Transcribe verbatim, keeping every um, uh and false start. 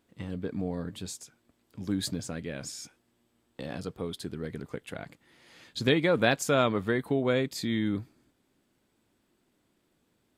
and a bit more just looseness, I guess, as opposed to the regular click track. So there you go. That's um, a very cool way to